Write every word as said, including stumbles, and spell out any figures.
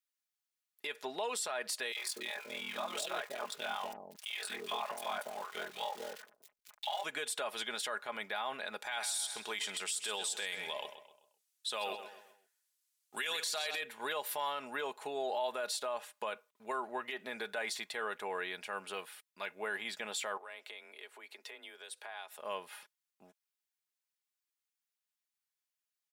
If the low side stays and the other side comes down, he is a bottom five for good. Well, all the good stuff is going to start coming down, and the pass completions are still staying low. So, real excited, real fun, real cool, all that stuff, but we're we're getting into dicey territory in terms of like where he's going to start ranking if we continue this path of